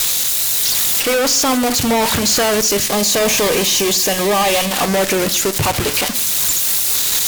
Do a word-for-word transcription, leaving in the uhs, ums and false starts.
He was somewhat more conservative on social issues than Ryan, a moderate Republican.